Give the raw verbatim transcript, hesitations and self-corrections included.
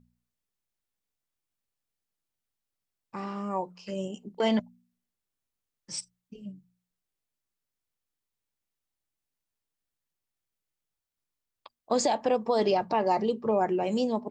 Ah, ok. Bueno, sí. O sea, pero podría pagarlo y probarlo ahí mismo.